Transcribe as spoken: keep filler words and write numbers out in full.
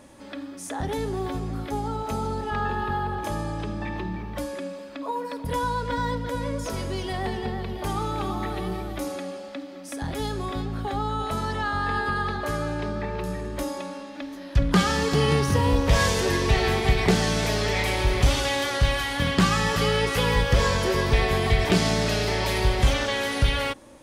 Saremo ancora una trama invisibile, noi saremo ancora. Hai disegnato me, hai disegnato me.